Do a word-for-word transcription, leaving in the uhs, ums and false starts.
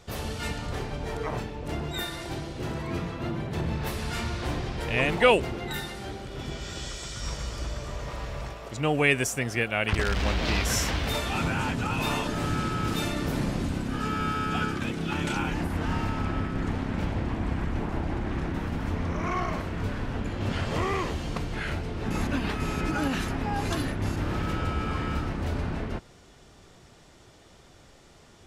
And go. There's no way this thing's getting out of here in one piece.